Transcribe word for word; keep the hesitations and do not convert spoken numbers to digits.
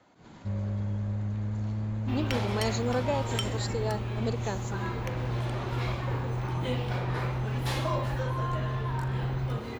Не буду, моя жена ругается за то, что я американцем.